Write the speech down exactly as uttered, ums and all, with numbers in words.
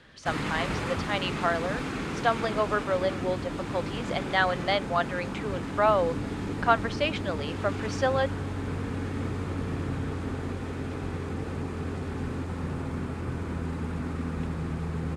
sometimes in the tiny parlor, stumbling over Berlin wool difficulties and now and then wandering to and fro, conversationally from Priscilla